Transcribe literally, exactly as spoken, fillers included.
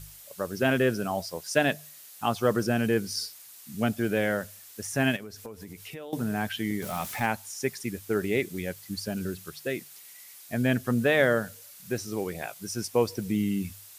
of Representatives and also Senate. House of Representatives went through there. The Senate, it was supposed to get killed, and it actually uh, passed sixty to thirty-eight. We have two senators per state. And then from there, this is what we have. This is supposed to be